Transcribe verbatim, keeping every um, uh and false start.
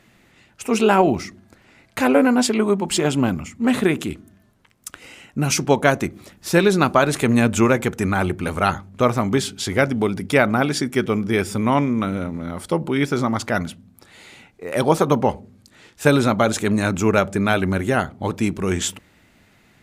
Στους λαούς. Καλό είναι να είσαι λίγο υποψιασμένος. Μέχρι εκεί. Να σου πω κάτι. Θέλεις να πάρεις και μια τζούρα και από την άλλη πλευρά? Τώρα θα μου πεις σιγά την πολιτική ανάλυση και των διεθνών ε, αυτό που ήθελες να μας κάνεις. Εγώ θα το πω. Θέλεις να πάρεις και μια τζούρα από την άλλη μεριά? Ότι η προϊστορία